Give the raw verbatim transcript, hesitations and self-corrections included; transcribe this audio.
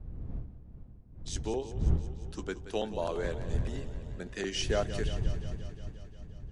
Ji bo tu bi Tom bawer nebî, min tê hişyar kir.